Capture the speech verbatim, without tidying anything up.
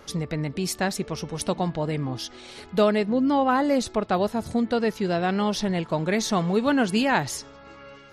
independentistas y, por supuesto, con Podemos. Don Edmundo Val es portavoz adjunto de Ciudadanos en el Congreso. Muy buenos días.